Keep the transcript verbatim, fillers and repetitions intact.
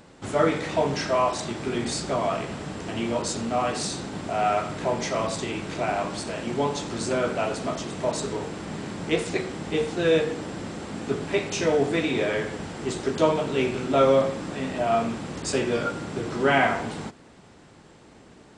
Very contrasty blue sky, and you've got some nice uh, contrasty clouds there. You want to preserve that as much as possible. If the, if the, the picture or video is predominantly the lower, um, say the, the ground,